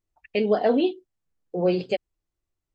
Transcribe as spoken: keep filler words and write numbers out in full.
حلو قوي. وكمان